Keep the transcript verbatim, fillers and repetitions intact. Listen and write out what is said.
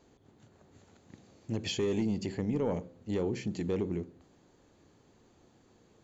напиши алине тихомирова я очень тебя люблю